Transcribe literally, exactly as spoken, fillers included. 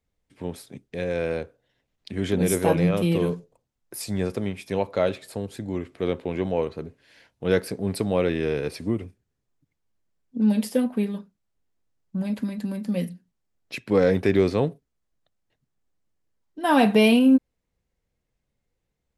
Tipo, é, Rio de O Janeiro é estado inteiro. violento. Sim, exatamente. Tem locais que são seguros, por exemplo, onde eu moro, sabe? Onde é que você, onde você mora aí é, é seguro? Muito tranquilo. Muito, muito, muito mesmo. Tipo, é interiorzão? Não, é bem.